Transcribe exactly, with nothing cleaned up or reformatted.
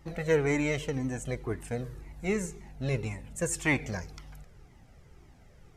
temperature variation in this liquid film is linear, it is a straight line.